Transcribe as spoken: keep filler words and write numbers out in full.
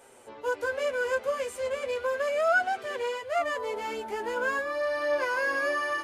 乙女の恋するにものよあなたでならねないかなわ